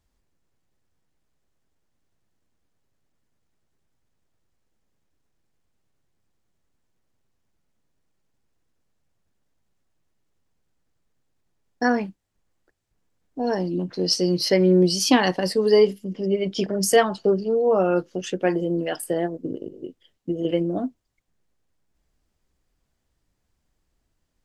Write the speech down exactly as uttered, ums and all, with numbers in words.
Ah oui. Ouais, donc euh, c'est une famille de musiciens à la fin. Est-ce que vous avez vous faisiez des petits concerts entre vous euh, pour, je sais pas, des anniversaires ou des, des événements?